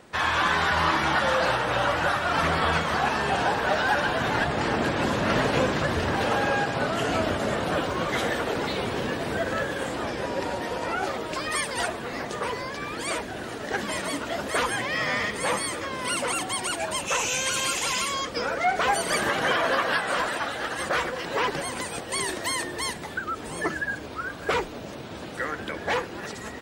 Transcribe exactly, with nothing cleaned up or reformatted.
Good dog.